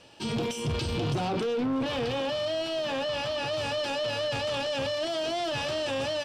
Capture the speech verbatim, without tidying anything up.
যাবে উড়ে